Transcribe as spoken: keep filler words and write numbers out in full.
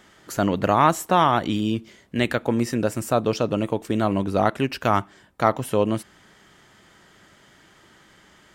sam odrasta i nekako mislim da sam sad došla do nekog finalnog zaključka kako se odnosi